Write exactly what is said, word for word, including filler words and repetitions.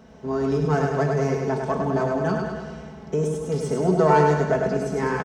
Automovilismo después de la Fórmula uno. Es el segundo año que Patricia